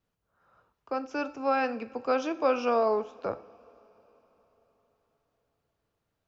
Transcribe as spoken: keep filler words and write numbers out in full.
концерт ваенги покажи пожалуйста